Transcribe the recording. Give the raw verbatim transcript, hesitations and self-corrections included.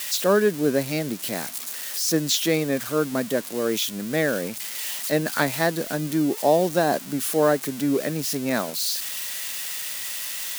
Started with a handicap, since Jane had heard my declaration to Mary, and I had to undo all that before I could do anything else.